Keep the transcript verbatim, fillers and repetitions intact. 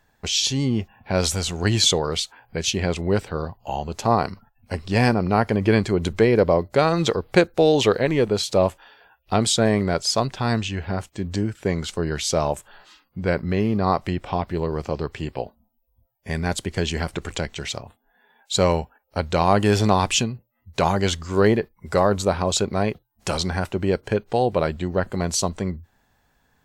She has this resource that she has with her all the time. Again, I'm not going to get into a debate about guns or pit bulls or any of this stuff. I'm saying that sometimes you have to do things for yourself that may not be popular with other people. And that's because you have to protect yourself. So a dog is an option. Dog is great. It guards the house at night. Doesn't have to be a pit bull, but I do recommend something